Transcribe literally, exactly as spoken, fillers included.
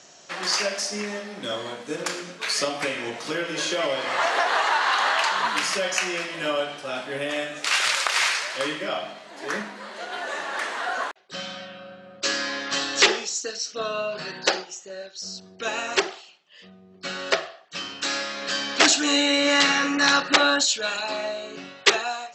You're sexy and you know it, then something will clearly show it. If you're sexy and you know it, clap your hands. There you go. See? Three steps forward, three steps back. Push me and I'll push right.